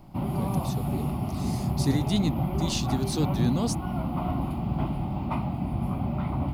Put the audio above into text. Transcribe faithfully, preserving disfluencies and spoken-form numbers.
это все было. В середине тысяча девятьсот девяностых